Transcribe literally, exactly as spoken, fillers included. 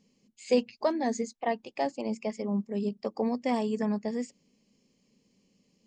Sé que cuando haces prácticas tienes que hacer un proyecto, ¿cómo te ha ido? ¿No te has